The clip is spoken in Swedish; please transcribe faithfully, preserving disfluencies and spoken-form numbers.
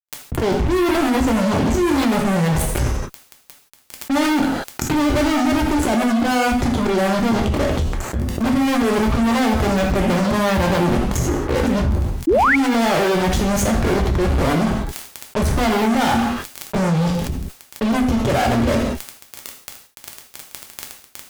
で、今の話もいちねん前の話です。Men skriver vidare på så här, de bra tutorialer är väldigt viktigt. Det här är det kommer alltid med programmera väldigt många och verkligen sätta utgå från oss själva. Mm. Jag tycker det är det.